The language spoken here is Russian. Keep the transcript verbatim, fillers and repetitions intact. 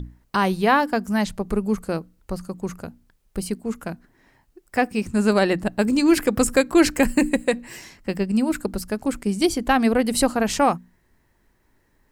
А я, как знаешь, попрыгушка, поскакушка, посекушка, как их называли-то? Огневушка, поскакушка. Как огневушка, поскакушка. И здесь, и там, и вроде все хорошо.